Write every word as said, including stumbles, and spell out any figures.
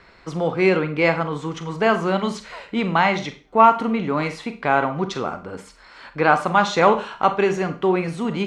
morreram em guerra nos últimos dez anos e mais de quatro milhões ficaram mutiladas. Graça Machel apresentou em Zurique